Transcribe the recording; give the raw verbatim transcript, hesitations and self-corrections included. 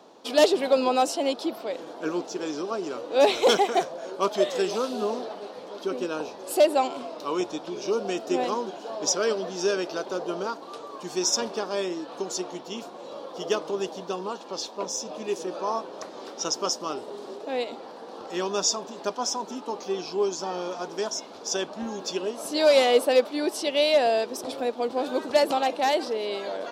Là, je joue contre mon ancienne équipe, ouais. Elles vont te tirer les oreilles, là. Ouais. Oh, tu es très jeune, non ? Tu as quel âge ? seize ans. Ah oui, tu es toute jeune, mais tu es ouais. grande. Et c'est vrai, on disait avec la table de Marc, tu fais cinq arrêts consécutifs qui gardent ton équipe dans le match, parce que je pense que si tu les fais pas, ça se passe mal. Oui. Et on a senti, t'as pas senti, toi, que les joueuses adverses ne savaient plus où tirer ? Si, oui, elles ne savaient plus où tirer, euh, parce que je prenais pour le planche beaucoup de place dans la cage. Et, voilà.